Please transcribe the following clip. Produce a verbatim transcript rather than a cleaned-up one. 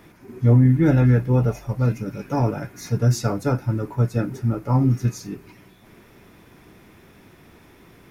由于越来越多的朝拜者的到来，使得小教堂的扩建成了当务之急。